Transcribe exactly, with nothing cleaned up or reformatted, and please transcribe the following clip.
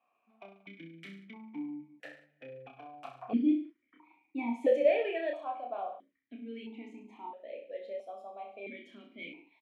Mhm. Yeah, so today we're going to talk about a really interesting topic, which is also my favorite topic.